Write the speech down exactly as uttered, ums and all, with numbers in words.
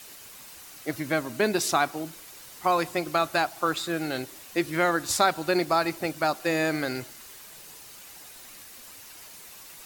If you've ever been discipled, probably think about that person. And if you've ever discipled anybody, think about them. And